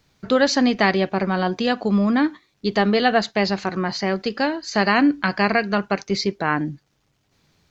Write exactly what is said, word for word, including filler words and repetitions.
La cobertura sanitària per malaltia comuna i també la despesa farmacèutica seran a càrrec del participant.